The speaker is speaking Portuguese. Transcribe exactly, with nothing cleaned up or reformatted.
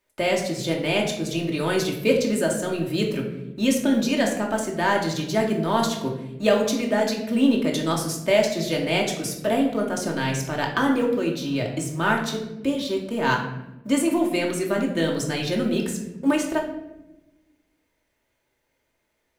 testes genéticos de embriões de fertilização in vitro e expandir as capacidades de diagnóstico e a utilidade clínica de nossos testes genéticos pré-implantacionais para aneuploidia Smart P G T A. Desenvolvemos e validamos na Igenomix uma estratégia